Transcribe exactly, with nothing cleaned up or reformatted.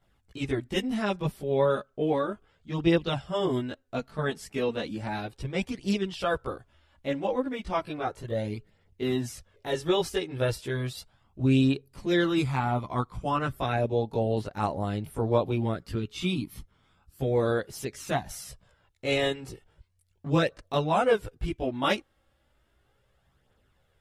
either didn't have before, or you'll be able to hone a current skill that you have to make it even sharper. And what we're going to be talking about today is, as real estate investors, we clearly have our quantifiable goals outlined for what we want to achieve for success. And what a lot of people might